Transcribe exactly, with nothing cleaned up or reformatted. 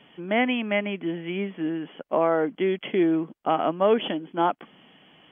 Many, many diseases are due to uh, emotions, not